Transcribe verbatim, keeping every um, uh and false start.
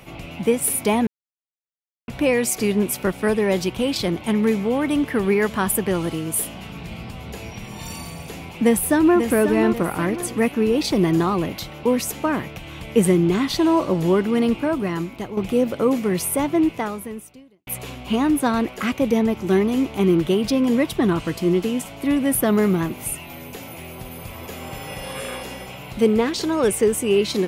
This STEM prepares students for further education and rewarding career possibilities. The Summer the Program Summer for Arts, Recreation and Knowledge, or SPARK, is a national award-winning program that will give over seven thousand students hands-on academic learning and engaging enrichment opportunities through the summer months. The National Association